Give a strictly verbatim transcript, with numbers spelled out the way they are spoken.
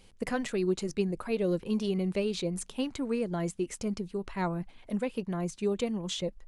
The country which has been the cradle of Indian invasions came to realize the extent of your power and recognized your generalship.